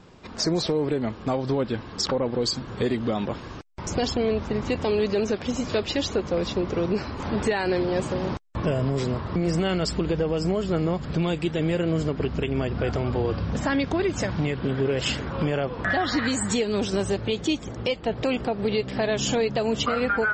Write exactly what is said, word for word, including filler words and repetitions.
Всему свое время. На взводе. Скоро бросим. Эрик Бамба. С нашим менталитетом людям запретить вообще что-то очень трудно. Диана меня зовут. Да, нужно. Не знаю, насколько это возможно, но, думаю, какие-то меры нужно предпринимать по этому поводу. Сами курите? Нет, не курящий. Мера. Даже везде нужно запретить. Это только будет хорошо и тому человеку,